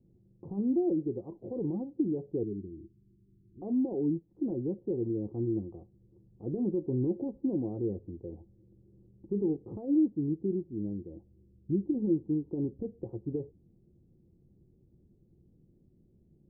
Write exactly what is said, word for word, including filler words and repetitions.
噛んだはいいけど、あ、これまずいやつやでみたいな。あんま美味しくないやつやでみたいな感じなんか。あ、でもちょっと残すのもあれやし、みたいな。ちょっと飼い主似てるし、今みたいな。似てへん瞬間にペッて吐き出し